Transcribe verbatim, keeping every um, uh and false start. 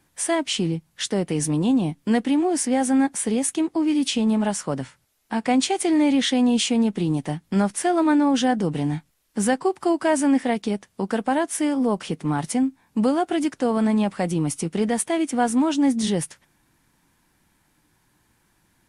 сообщили, что это изменение напрямую связано с резким увеличением расходов. Окончательное решение еще не принято, но в целом оно уже одобрено. Закупка указанных ракет у корпорации Lockheed Martin была продиктована необходимостью предоставить возможность жеств